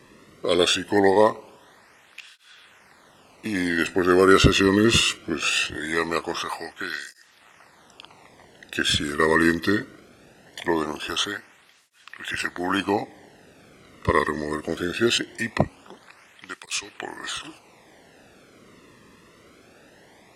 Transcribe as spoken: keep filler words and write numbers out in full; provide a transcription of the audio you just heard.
a la psicóloga y después de varias sesiones, pues ella me aconsejó que, que si era valiente, lo denunciase, lo hiciese público para remover conciencias y de paso por eso.